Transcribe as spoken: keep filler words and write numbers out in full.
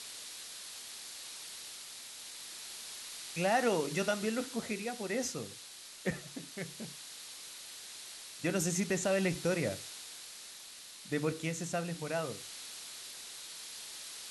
Claro, yo también lo escogería por eso. Yo no sé si te sabes la historia de por qué ese sable es morado.